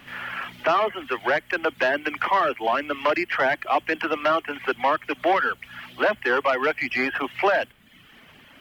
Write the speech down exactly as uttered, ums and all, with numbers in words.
Thousands of wrecked and abandoned cars line the muddy track up into the mountains that mark the border, left there by refugees who fled.